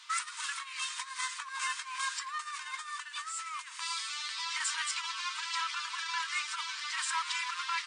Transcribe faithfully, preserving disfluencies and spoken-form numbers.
Yes, let's go. Put your brother with my legs on. Yes, I'll keep it like